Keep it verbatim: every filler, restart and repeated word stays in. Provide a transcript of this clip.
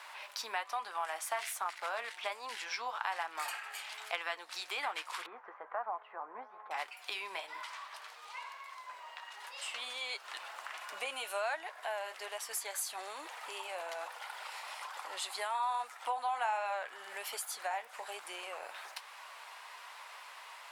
qui m'attend devant la salle Saint-Paul, planning du jour à la main. Elle va nous guider dans les coulisses de cette aventure musicale et humaine. Je suis bénévole euh, de l'association et euh, je viens pendant la, le festival pour aider. Euh,